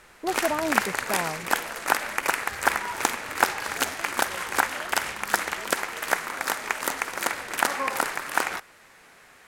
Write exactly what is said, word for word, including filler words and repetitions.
Look what I have just found.